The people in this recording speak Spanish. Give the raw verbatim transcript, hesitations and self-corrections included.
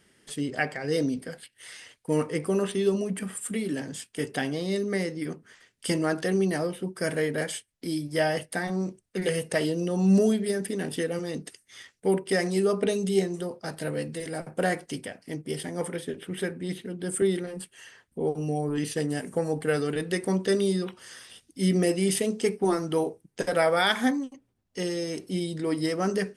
sí, académicas. Con- he conocido muchos freelance que están en el medio, que no han terminado sus carreras y ya están, les está yendo muy bien financieramente, porque han ido aprendiendo a través de la práctica. Empiezan a ofrecer sus servicios de freelance como diseñar, como creadores de contenido y me dicen que cuando trabajan eh, y lo llevan después